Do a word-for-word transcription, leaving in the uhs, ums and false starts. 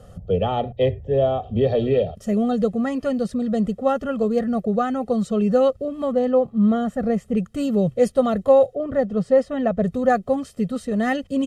superar esta vieja idea. Según el documento, en dos mil veinticuatro el gobierno cubano consolidó un modelo más restrictivo. Esto marcó un retroceso en la apertura constitucional inicial